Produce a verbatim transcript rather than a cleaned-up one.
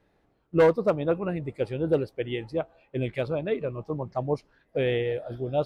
Lo otro también algunas indicaciones de la experiencia en el caso de Neira. Nosotros montamos eh, algunas